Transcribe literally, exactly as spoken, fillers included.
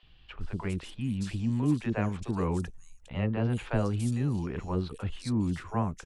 With a great heave, he moved it out of the road, and as it fell, he knew it was a huge rock.